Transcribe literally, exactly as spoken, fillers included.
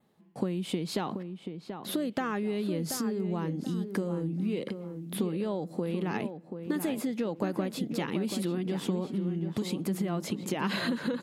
回学校，所以大约也是晚一个月左右回来。那这一次就有乖乖请假，因为系主任就说，嗯，不行，这次要请假。